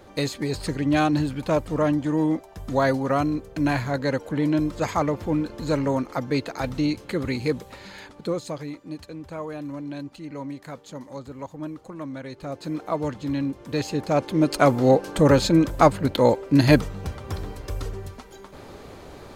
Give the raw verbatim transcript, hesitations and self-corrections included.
إس بي إس تغرينيان هزبتات ورانجرو واي وران ناي هاجر كلينن زحالفون زلون عبيت عدي كبري هب بتوسخي نتنتاويان وننتي لومي كابتسوم عوزلخمن كل مريتاتن أبورجنن دسيتات متأبو تورسن أفلتو نهب